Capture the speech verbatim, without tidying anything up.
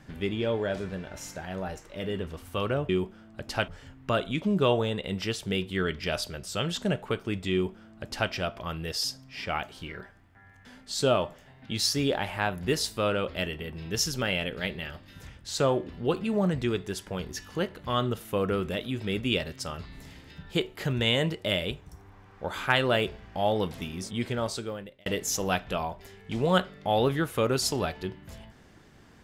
video rather than a stylized edit of a photo. Do a touch, but you can go in and just make your adjustments. So I'm just gonna quickly do a touch up on this shot here. So you see I have this photo edited, and this is my edit right now. So what you wanna do at this point is click on the photo that you've made the edits on, hit Command A, or highlight all of these. You can also go into Edit, Select All. You want all of your photos selected.